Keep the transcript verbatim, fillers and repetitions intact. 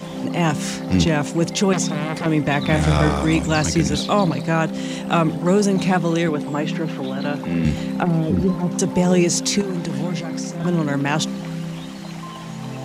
F, mm. Jeff, with Joyce coming back after her oh, Grieg last season. Oh, my God. Um, Rosencavalier with Maestro Folletta. Mm. Uh, you have Sibelius two and Dvorak seven on our master.